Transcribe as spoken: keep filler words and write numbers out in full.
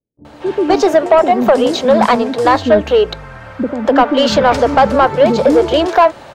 which is important for regional and international trade. The completion of the Padma Bridge is a dream come